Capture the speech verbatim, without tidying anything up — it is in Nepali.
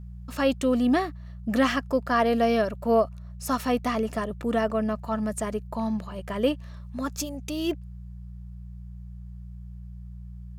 सफाई टोलीमा ग्राहकको कार्यालयहरूको सफाई तालिकाहरू पुरा गर्न कर्मचारी कम भएकाले म चिन्तित।